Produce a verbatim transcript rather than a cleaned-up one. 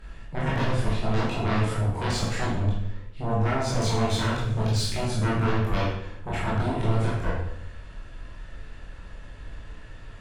Every benefit he looked away from close-up treatment, he would rise as a result of the disputes about Belgrade, which were beaten with Victor.